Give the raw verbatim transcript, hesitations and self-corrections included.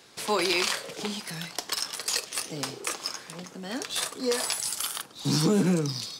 For you. Here you go. There. Hold them out. Yeah.